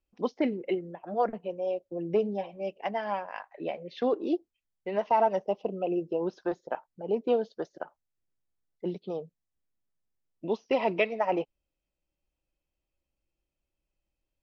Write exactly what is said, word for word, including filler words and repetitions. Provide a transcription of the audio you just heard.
بص ال- المعمار هناك والدنيا هناك، انا يعني شوقي ان انا فعلا اسافر ماليزيا وسويسرا، ماليزيا وسويسرا الاثنين. بصي هتجنن عليهم.